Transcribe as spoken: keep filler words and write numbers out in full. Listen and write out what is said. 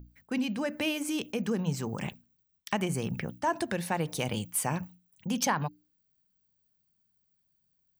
Quindi due pesi e due misure. Ad esempio, tanto per fare chiarezza, diciamo